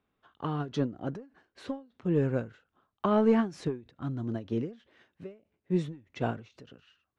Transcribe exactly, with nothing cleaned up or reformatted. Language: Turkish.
Ağacın adı sol pleureur, ağlayan söğüt anlamına gelir ve hüznü çağrıştırır.